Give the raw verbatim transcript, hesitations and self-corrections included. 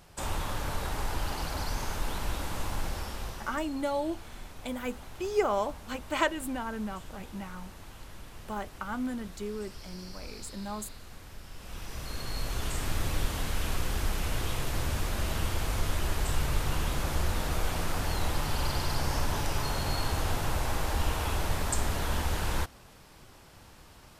I know and I feel like that is not enough right now, but I'm gonna do it anyways. And those